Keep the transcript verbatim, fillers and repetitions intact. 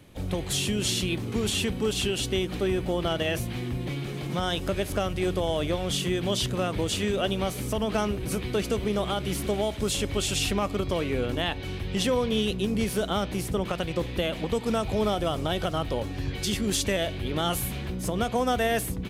特集しプッシュプッシュしていくというコーナーです。まあいっかげつかんというとよん週もしくはご週あります。その間ずっと一組のアーティストをプッシュプッシュしまくるというね、非常にインディーズアーティストの方にとってお得なコーナーではないかなと自負しています。そんなコーナーです。